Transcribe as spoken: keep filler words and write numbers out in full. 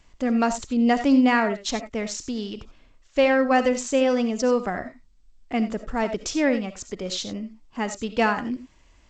There must be nothing now to check their speed. Fair weather sailing is over, and the privateering expedition has begun.